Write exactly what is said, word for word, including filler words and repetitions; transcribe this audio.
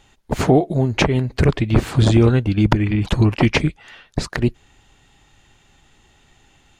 Fu un centro di diffusione di libri liturgici scritti